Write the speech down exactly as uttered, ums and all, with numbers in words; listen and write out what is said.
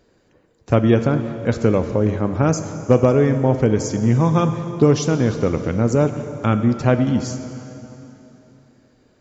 طبیعتاً اختلاف‌هایی هم هست و برای ما فلسطینی‌ها هم داشتن اختلاف نظر امری طبیعی است.